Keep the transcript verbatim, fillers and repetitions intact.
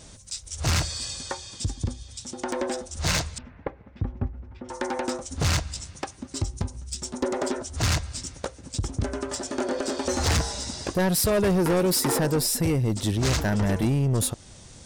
در سال هزار و سیصد و سه هجری قمری